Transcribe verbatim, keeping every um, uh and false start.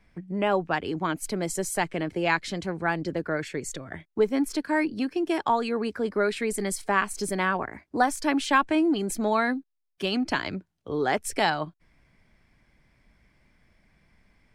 Nobody wants to miss a second of the action to run to the grocery store. With Instacart, you can get all your weekly groceries in as fast as an hour. Less time shopping means more game time. Let's go.